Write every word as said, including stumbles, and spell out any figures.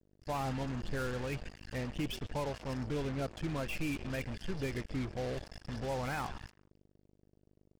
fly momentarily and keeps the puddle from building up too much heat and making too big a keyhole and blowing out.